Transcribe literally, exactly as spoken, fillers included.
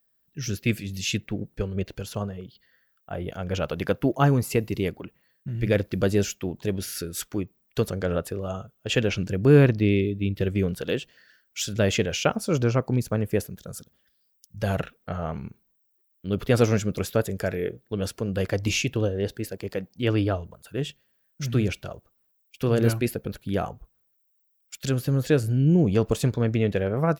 justifici, deși tu pe o anumită persoană ai, ai angajat. Adică tu ai un set de reguli mm-hmm. pe care te bazezi și tu trebuie să spui toți angajații la aceleași întrebări de, de interviu, înțelegi? Și să dai aceleași șanse și deja cum îi se manifestă întrânsele. Dar um, noi putem să ajungem într-o situație în care lumea spune, da, e ca deși tu l-ai ales pe ăsta, că, e ca el e alb, înțelegi? Și tu ești alb. Și tu l-ai ales pe ăsta pentru că e alb. Și trebuie să demonstrezi, nu, el pur și simplu mai bine intervievat,